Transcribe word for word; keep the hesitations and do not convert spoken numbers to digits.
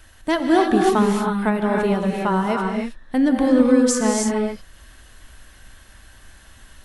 "That will be fun," cried all the other five, and the Boolooroo said,